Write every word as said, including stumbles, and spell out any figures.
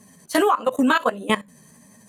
ฉันหวังกับคุณมากกว่านี้อะ